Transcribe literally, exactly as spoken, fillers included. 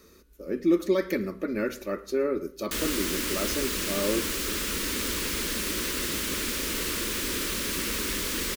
So it looks like an open-air structure. The chapel is a pleasant house.